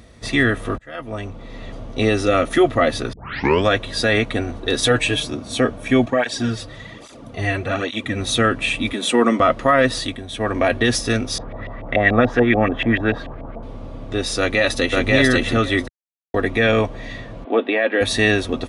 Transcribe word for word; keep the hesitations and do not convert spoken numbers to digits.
here for traveling is uh, fuel prices. Like say it can it searches the fuel prices, and uh, you can search you can sort them by price, you can sort them by distance, and let's say you want to choose this this uh, gas station. Uh, gas station tells you where to go, what the address is, what the